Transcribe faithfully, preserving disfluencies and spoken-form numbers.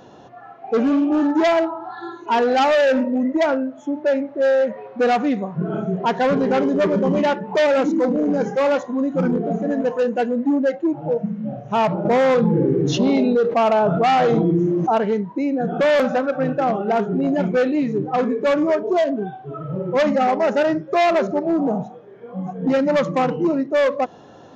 Es un mundial al lado del mundial sub veinte de la FIFA. Acaban de dar un informe, no mira todas las comunas, todas las comunidades que tienen representación de un equipo. Japón, Chile, Paraguay, Argentina, todos están representados. Las niñas felices, auditorio lleno. Oiga, vamos a estar en todas las comunas, viendo los partidos y todo.